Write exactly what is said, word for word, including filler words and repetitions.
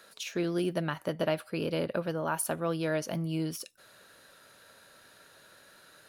truly the method that I've created over the last several years and used